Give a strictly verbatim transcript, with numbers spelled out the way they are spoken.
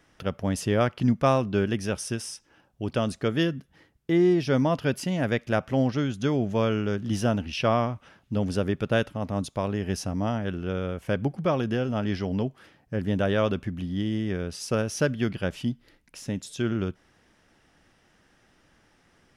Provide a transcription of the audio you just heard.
point c a qui nous parle de l'exercice au temps du COVID et je m'entretiens avec la plongeuse de haut vol Lisanne Richard, dont vous avez peut-être entendu parler récemment. Elle euh, fait beaucoup parler d'elle dans les journaux. Elle vient d'ailleurs de publier euh, sa, sa biographie qui s'intitule